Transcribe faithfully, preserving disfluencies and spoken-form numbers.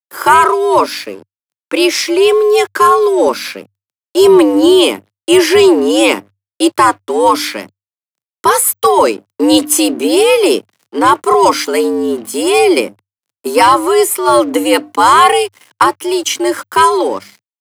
хороший, пришли мне калоши, и мне, и жене, и Татоше. Постой, не тебе ли на прошлой неделе я выслал две пары отличных калош?